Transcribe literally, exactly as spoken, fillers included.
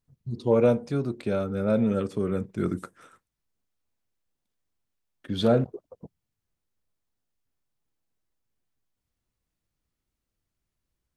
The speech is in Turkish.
Torrent diyorduk ya. Neler neler torrent diyorduk. Güzel.